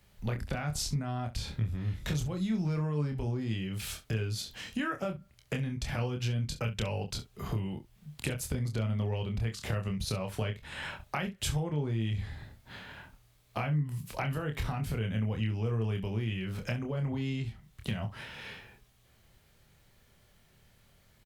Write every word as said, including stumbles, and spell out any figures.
Like, that's not... Because mm-hmm. what you literally believe is you're a an intelligent adult who gets things done in the world and takes care of himself. Like, I totally... I'm I'm very confident in what you literally believe. And when we, you know...